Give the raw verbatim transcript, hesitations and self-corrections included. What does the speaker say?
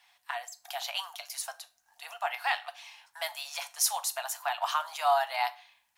är kanske enkelt just för att du, du är väl bara dig själv. Men det är jättesvårt att spela sig själv och han gör det